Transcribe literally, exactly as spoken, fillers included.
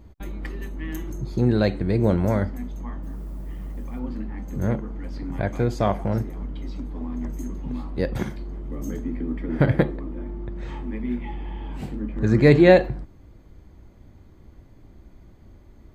You seem to like the big one more. Oh, back to the soft one. Yep. Well, maybe you can return that one day. Maybe I can return. Is it good yet?